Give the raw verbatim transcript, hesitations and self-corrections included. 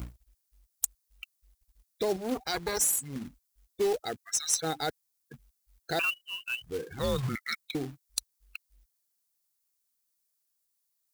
Tɔwu aɖe si to agbasasra aɖe ka ve he to